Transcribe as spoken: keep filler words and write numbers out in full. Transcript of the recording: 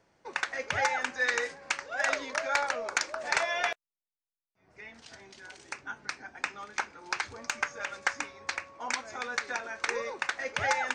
Hey, Candy. There you go. Hey. Game Changer, the Africa Acknowledgement Award twenty seventeen. Omotola Jalafi. Hey, Candy.